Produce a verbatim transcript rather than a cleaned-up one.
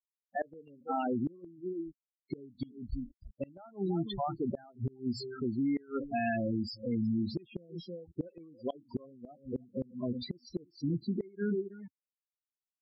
Evan and I really, really go deep, and not only talk about his career as a musician, what it was like growing up in an artistic incubator,